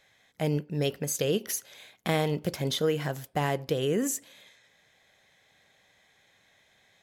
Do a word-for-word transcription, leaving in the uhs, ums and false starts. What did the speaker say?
and make mistakes and potentially have bad days.